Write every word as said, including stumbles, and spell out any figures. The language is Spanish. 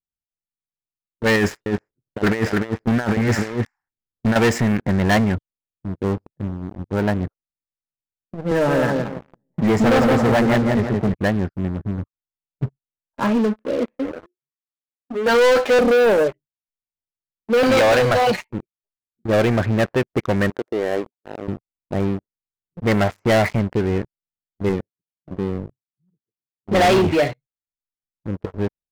Pues eh, tal vez, tal vez una vez, una vez en, en el año, en todo, en, en todo el año. Mira, y esa vez que se bañan es su cumpleaños, me imagino. Ay, no puede ser. No, qué horror. No, no, y, ahora no, imag- y ahora imagínate, te comento que hay, hay, hay demasiada gente de, de, de, de la India. Entonces,